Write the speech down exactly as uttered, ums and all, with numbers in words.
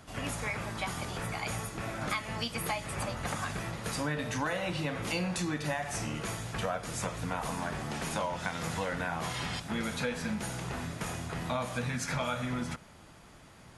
These group of Japanese guys, and we decided to take them home. So we had to drag him into a taxi, drive us up the mountain. Like, it's all kind of a blur now. We were chasing after his car. He was